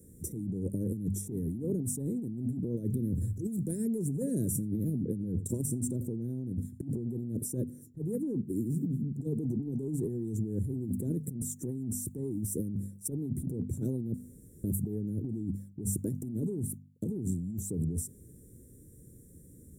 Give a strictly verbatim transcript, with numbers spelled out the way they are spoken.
table or in a chair. You know what I'm saying? And then people are like, you know, whose bag is this? And you know, and they're tossing stuff around, and people are getting upset. Have you ever dealt with you know, those areas where, hey, we've got a constrained space, and suddenly people are piling up stuff? They are not really respecting others others' use of this